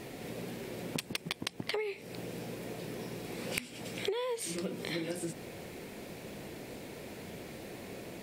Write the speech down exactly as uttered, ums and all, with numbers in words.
Come here. Vanessa.